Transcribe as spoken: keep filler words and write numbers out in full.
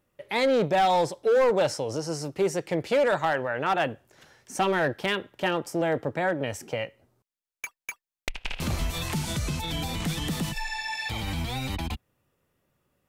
any bells or whistles. This is a piece of computer hardware, not a summer camp counselor preparedness kit.